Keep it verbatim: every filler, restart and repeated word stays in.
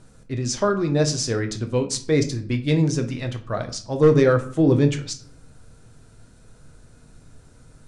It is hardly necessary to devote space to the beginnings of the enterprise, although they are full of interest.